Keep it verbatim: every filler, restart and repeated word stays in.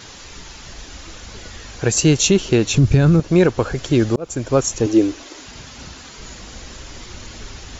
Россия-Чехия, чемпионат мира по хоккею двадцать двадцать один.